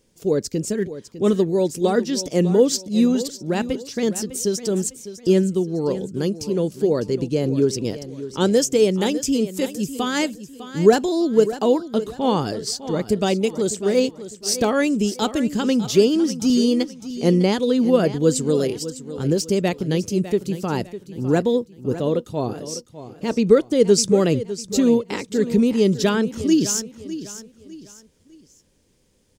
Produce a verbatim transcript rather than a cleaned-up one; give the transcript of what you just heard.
For it's considered one of the world's largest and most used rapid transit systems in the world. nineteen oh four, they began using it. On this day in nineteen fifty-five, Rebel Without a Cause, directed by Nicholas Ray, starring the up-and-coming James Dean and Natalie Wood, was released. On this day back in nineteen fifty-five, Rebel Without a Cause. Happy birthday this morning to actor-comedian John Cleese.